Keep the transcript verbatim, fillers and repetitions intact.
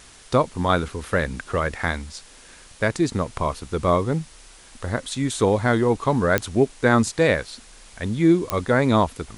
"Stop, my little friend," cried Hans. "That is not part of the bargain. Perhaps you saw how your comrades walked downstairs, and you are going after them."